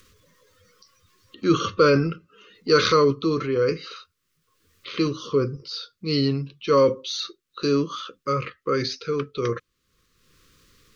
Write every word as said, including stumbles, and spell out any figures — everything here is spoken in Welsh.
Uwchben, iachawdwriaeth, lluwchwynt, un, jobs, cylch, arbeids tewdwr.